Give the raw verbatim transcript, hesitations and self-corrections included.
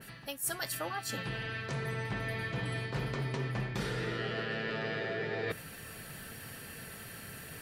Thanks so much for watching.